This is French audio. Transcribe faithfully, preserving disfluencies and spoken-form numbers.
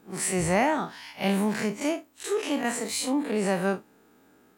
ou sévères, elles vont traiter toutes les perceptions que les aveugles